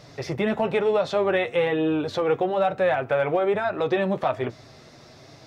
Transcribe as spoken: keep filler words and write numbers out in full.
Si tienes cualquier duda sobre, el, sobre cómo darte de alta del webinar, lo tienes muy fácil.